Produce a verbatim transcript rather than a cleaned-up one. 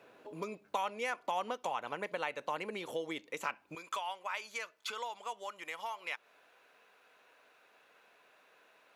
มึงตอนเนี้ยตอนเมื่อก่อนอ่ะมันไม่เป็นไรแต่ตอนนี้มันมีโควิดไอสัตว์มึงกองไว้เหี้ยเชื้อโรคมันก็วนอยู่ในห้องเนี่ย